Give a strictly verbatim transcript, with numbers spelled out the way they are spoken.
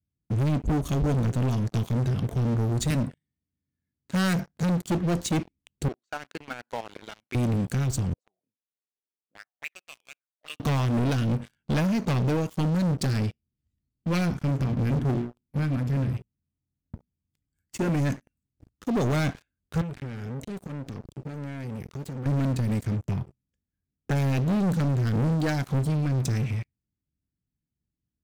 ให้ผู้เข้าร่วมการทดลองตอบคำถามความรู้เช่นถ้าท่านคิดว่าชิปถูกสร้างขึ้นมาก่อนหรือหลังปีหนึ่งเก้าสองศูนย์นะไม่ก็ตอบว่าก่อนหรือหลังแล้วให้ตอบด้วยว่าเขามั่นใจว่าคำตอบนั้นถูกมากน้อยแค่ไหนเชื่อไหมฮะเขาบอกว่าคำถามที่คนตอบคิดว่าง่ายเนี่ยเขาจะไม่มั่นใจในคำตอบแต่ยิ่งคำถามยิ่งยากเขายิ่งมั่นใจฮะ